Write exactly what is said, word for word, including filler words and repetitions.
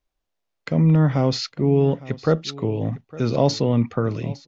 Cumnor House School, a prep school, is also in Purley.